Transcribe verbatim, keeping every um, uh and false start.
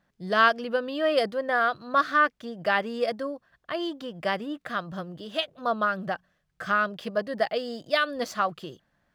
ꯂꯥꯛꯂꯤꯕ ꯃꯤꯑꯣꯏ ꯑꯗꯨꯅ ꯃꯍꯥꯛꯀꯤ ꯒꯥꯔꯤ ꯑꯗꯨ ꯑꯩꯒꯤ ꯒꯥꯔꯤ ꯈꯥꯝꯐꯝꯒꯤ ꯍꯦꯛ ꯃꯃꯥꯡꯗ ꯈꯥꯝꯈꯤꯕꯗꯨꯗ ꯑꯩ ꯌꯥꯝꯅ ꯁꯥꯎꯈꯤ꯫